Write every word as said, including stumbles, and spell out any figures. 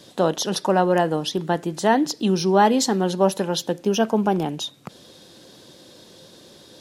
tots els col·laboradors, simpatitzants i usuaris amb els vostres respectius acompanyants.